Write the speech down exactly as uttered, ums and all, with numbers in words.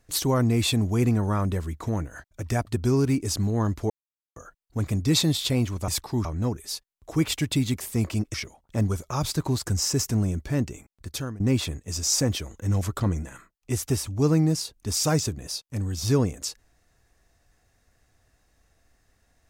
To our nation waiting around every corner, adaptability is more important than ever. When conditions change without crucial notice, quick strategic thinking is essential. And with obstacles consistently impending, determination is essential in overcoming them. It's this willingness, decisiveness, and resilience